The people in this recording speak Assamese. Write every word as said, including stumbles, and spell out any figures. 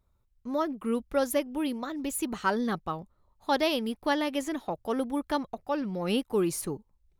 মই গ্ৰুপ প্ৰজেক্টবোৰ ইমান বেছি ভাল নাপাওঁ। সদায় এনেকুৱা লাগে যেন সকলোবোৰ কাম অকল ময়েই কৰিছোঁ।